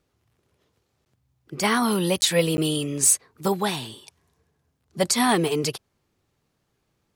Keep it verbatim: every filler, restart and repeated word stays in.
Dao literally means the way. The term indicates